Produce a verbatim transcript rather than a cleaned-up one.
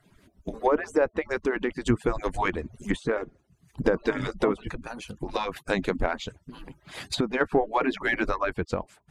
What is that thing that they're addicted to, feeling avoidant? You said that the, those compassion, love and compassion. So therefore, what is greater than life itself?